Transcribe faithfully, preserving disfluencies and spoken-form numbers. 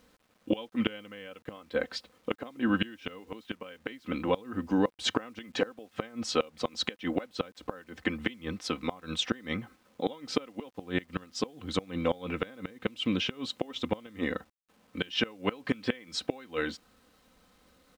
Welcome to Anime Out of Context, a comedy review show hosted by a basement dweller who grew up scrounging terrible fan subs on sketchy websites prior to the convenience of modern streaming, alongside a willfully ignorant soul whose only knowledge of anime comes from the shows forced upon him here. This show will contain spoilers.